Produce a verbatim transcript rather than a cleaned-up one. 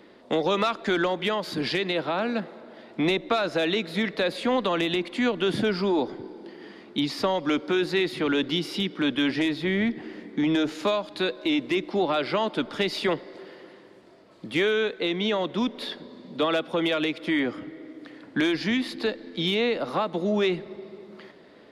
On remarque que l'ambiance générale n'est pas à l'exultation dans les lectures de ce jour. Il semble peser sur le disciple de Jésus une forte et décourageante pression. Dieu est mis en doute dans la première lecture. Le juste y est rabroué.